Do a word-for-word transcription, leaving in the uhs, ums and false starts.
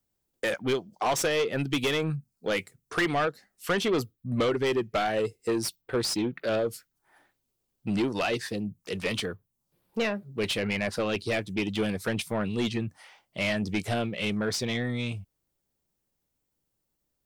it, we'll, I'll say in the beginning, like pre-Mark, Frenchie was motivated by his pursuit of new life and adventure. Yeah. Which, I mean, I feel like you have to be to join the French Foreign Legion and become a mercenary.